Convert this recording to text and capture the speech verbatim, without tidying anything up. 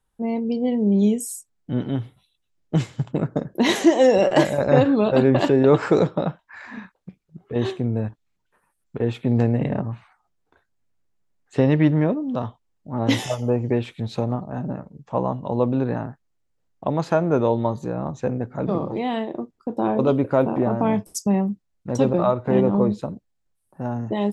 Yapmayabilir miyiz? Mm-mm. Değil mi? Öyle bir şey yok. Beş günde. Beş günde ne ya? Seni bilmiyorum da. Yani sen belki beş gün sonra yani falan olabilir yani. Ama sende de olmaz ya. Senin de kalbin O, var. yani o O da kadar bir da kalp yani. abartmayalım. Ne kadar Tabii arkaya da yani, o, koysan yani. yani